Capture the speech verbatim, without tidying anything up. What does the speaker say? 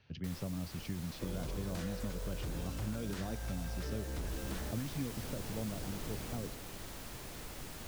to be in someone else's shoes and who actually are, and that's not a question I know that I can answer. So I'm interested in your perspective on that, and of course how it's